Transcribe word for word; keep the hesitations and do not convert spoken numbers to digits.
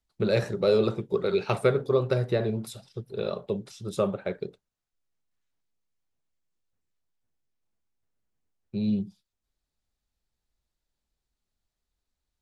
من الاخر بقى يقول لك الكوره حرفيا الكوره انتهت يعني يوم تسعتاشر آه، تمنتاشر ديسمبر حاجه كده. امم